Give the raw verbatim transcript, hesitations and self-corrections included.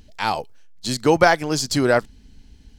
out. Just go back and listen to it after.